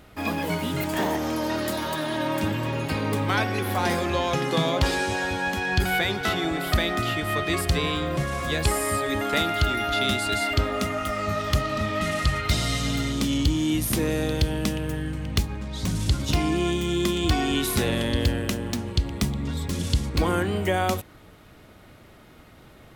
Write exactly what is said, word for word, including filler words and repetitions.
on the beat pad. We magnify, O Lord God. We thank you, we thank you for this day. Yes, we thank you, Jesus. Jesus, Jesus, wonderful.